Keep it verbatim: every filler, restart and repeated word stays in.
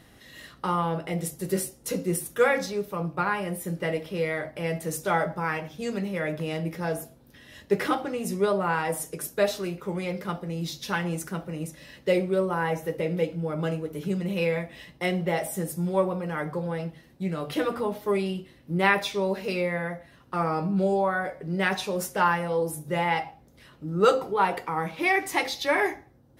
Um, and just to, just to discourage you from buying synthetic hair and to start buying human hair again, because the companies realize, especially Korean companies, Chinese companies, they realize that they make more money with the human hair, and that since more women are going, you know, chemical-free, natural hair, um, more natural styles that look like our hair texture,